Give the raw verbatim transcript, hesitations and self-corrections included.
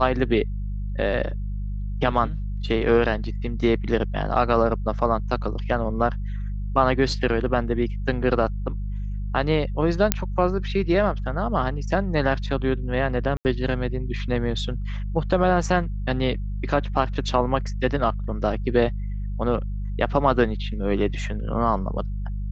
onaylı bir e, keman şey öğrencisiyim diyebilirim yani. Agalarımla falan takılırken onlar bana gösteriyordu. Ben de bir iki tıngırdattım. Hani o yüzden çok fazla bir şey diyemem sana ama hani sen neler çalıyordun veya neden beceremediğini düşünemiyorsun. Muhtemelen sen hani birkaç parça çalmak istedin aklındaki ve onu yapamadığın için mi öyle düşündün, onu anlamadım.